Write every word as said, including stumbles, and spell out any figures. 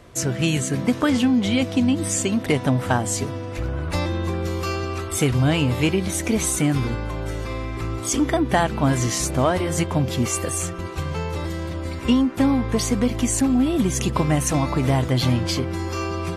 Sorriso depois de um dia que nem sempre é tão fácil. Ser mãe é ver eles crescendo, se encantar com as histórias e conquistas. E então perceber que são eles que começam a cuidar da gente.